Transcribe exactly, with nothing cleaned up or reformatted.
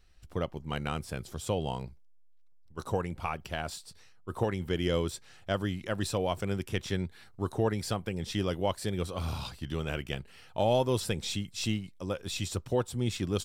put up with my nonsense for so long, recording podcasts, recording videos every every so often in the kitchen, recording something, and she like walks in and goes, "Oh, you're doing that again." All those things. She she she supports me. She listens